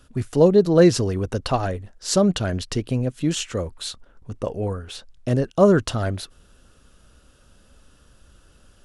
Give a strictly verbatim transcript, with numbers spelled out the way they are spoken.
We floated lazily with the tide, sometimes taking a few strokes with the oars, and at other times